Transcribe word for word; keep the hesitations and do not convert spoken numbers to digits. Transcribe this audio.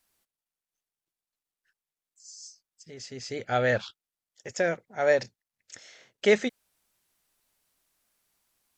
Sí, sí, sí. A ver. Esta, a ver. ¿Qué